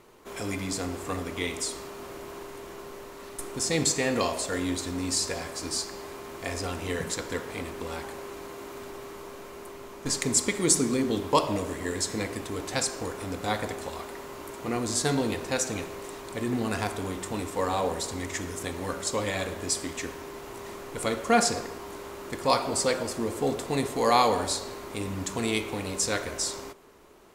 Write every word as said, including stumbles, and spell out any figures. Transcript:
L E Ds on the front of the gates. The same standoffs are used in these stacks as, as on here, except they're painted black. This conspicuously labeled button over here is connected to a test port in the back of the clock. When I was assembling and testing it, I didn't want to have to wait twenty-four hours to make sure the thing works, so I added this feature. If I press it, the clock will cycle through a full twenty-four hours in twenty-eight point eight seconds.